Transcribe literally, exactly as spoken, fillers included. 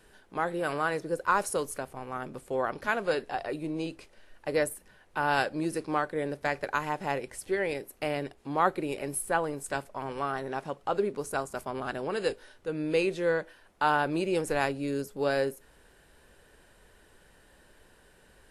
marketing online is because I've sold stuff online before. I'm kind of a, a unique, I guess, uh, music marketer in the fact that I have had experience in marketing and selling stuff online, and I've helped other people sell stuff online. And one of the, the major uh, mediums that I used was